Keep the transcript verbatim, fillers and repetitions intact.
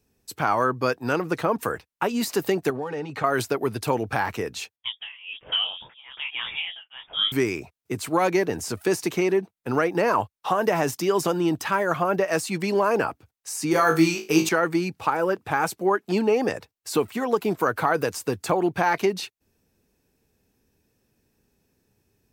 power, but none of the comfort. I used to think there weren't any cars that were the total package. V. It's rugged and sophisticated, and right now, Honda has deals on the entire Honda S U V lineup. C R V, H R V, Pilot, Passport, you name it. So if you're looking for a car that's the total package,